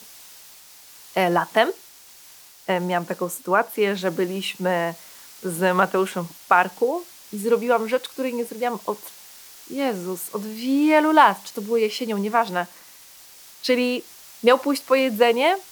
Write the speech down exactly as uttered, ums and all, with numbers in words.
Latem miałam taką sytuację, że byliśmy z Mateuszem w parku i zrobiłam rzecz, której nie zrobiłam od Jezus, od wielu lat. Czy to było jesienią, nieważne. Czyli miał pójść po jedzenie